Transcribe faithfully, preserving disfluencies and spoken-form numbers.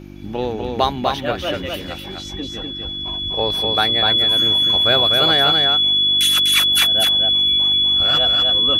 Bu bambaşka bir şey. Sıkıntı yok. Olsun, ben gene kafaya baksana ya. Rap rap. Rap rap oğlum.